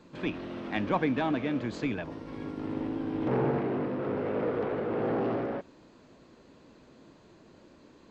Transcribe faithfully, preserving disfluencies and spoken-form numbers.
feet and dropping down again to sea level.